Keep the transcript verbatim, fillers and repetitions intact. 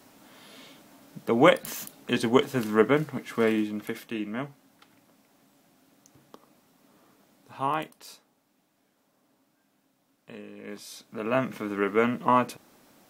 The width is the width of the ribbon, which we're using fifteen mil. The height is the length of the ribbon. I